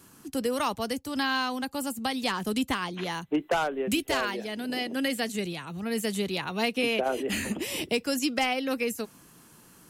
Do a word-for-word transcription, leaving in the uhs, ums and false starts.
d'Europa, ho detto una, una cosa sbagliata, o d'Italia. D'Italia, d'Italia, d'Italia. Non, è, non esageriamo, non esageriamo, è che è così bello che insomma